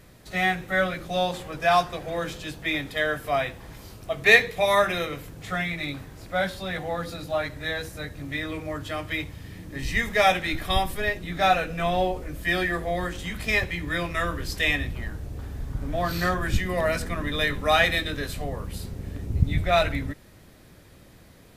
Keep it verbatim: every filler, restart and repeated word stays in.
stand fairly close without the horse just being terrified. A big part of training, especially horses like this that can be a little more jumpy, is you've got to be confident. You got to know and feel your horse. You can't be real nervous standing here. The more nervous you are, that's going to relay right into this horse. And you've got to be